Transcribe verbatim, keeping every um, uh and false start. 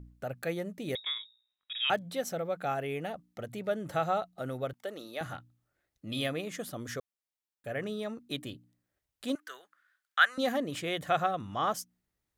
तर्कयन्ति यत् राज्यसर्वकारेण प्रतिबन्धः अनुवर्तनीयः, नियमेषु संशोधनं करणीयम् इति, किन्तु अन्यः निषेधः मास्तु